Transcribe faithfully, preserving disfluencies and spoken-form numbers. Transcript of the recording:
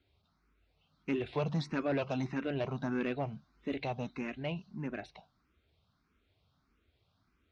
El fuerte estaba localizado en la ruta de Oregón, cerca de Kearney, Nebraska.